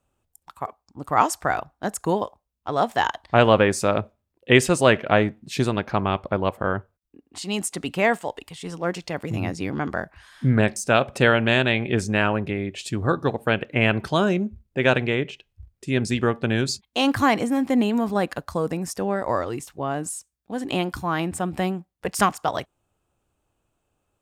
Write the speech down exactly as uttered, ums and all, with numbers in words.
lacrosse pro. That's cool. I love that. I love Asa. Asa's like, I. she's on the come up. I love her. She needs to be careful because she's allergic to everything, mm. as you remember. Next up, Taryn Manning is now engaged to her girlfriend, Anne Klein. They got engaged. T M Z broke the news. Anne Klein, isn't that the name of like a clothing store, or at least was? Wasn't Anne Klein something? But it's not spelled like.